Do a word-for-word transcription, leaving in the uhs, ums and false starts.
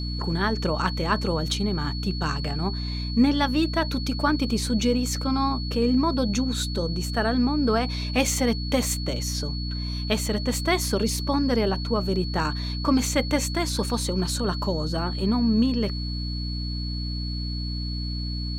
qualcun altro a teatro o al cinema ti pagano, nella vita tutti quanti ti suggeriscono che il modo giusto di stare al mondo è essere te stesso. Essere te stesso, rispondere alla tua verità, come se te stesso fosse una sola cosa e non mille